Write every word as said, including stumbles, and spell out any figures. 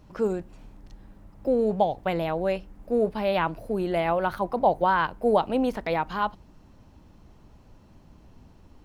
คือกูบอกไปแล้วเว้ยกูพยายามคุยแล้วแล้วเขาก็บอกว่ากูอะไม่มีศักยภาพ